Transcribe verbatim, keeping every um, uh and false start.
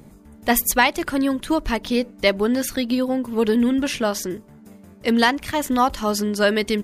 Das zweite Konjunkturpaket der Bundesregierung wurde nun beschlossen. Im Landkreis Nordhausen soll mit dem